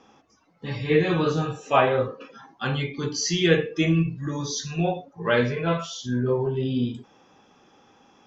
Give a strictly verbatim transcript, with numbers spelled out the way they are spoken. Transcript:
The area was on fire, and you could see a thin blue smoke rising up slowly.